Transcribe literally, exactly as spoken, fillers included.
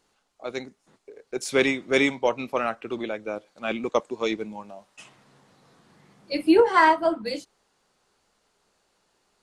I think it's very, very important for an actor to be like that. And I look up to her even more now. If you have a wish